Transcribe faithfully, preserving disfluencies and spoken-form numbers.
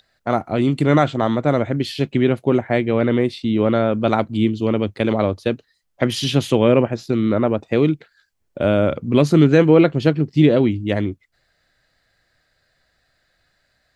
انا يمكن انا عشان عامه انا بحب الشاشه الكبيره في كل حاجه، وانا ماشي وانا بلعب جيمز وانا بتكلم على واتساب. بحب الشاشه الصغيره، بحس ان انا بتحاول. أه بلس ان زي ما بقول لك مشاكله كتير قوي يعني.